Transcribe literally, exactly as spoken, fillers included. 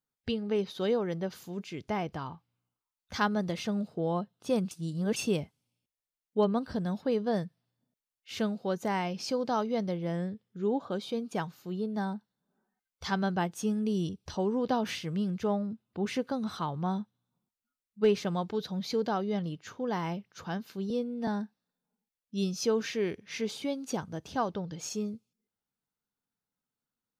并为所有人的福祉带祷，他们的生活见底一切。我们可能会问，生活在修道院的人如何宣讲福音呢？他们把精力投入到使命中，不是更好吗？为什么不从修道院里出来传福音呢？隐修士是宣讲的跳动的心。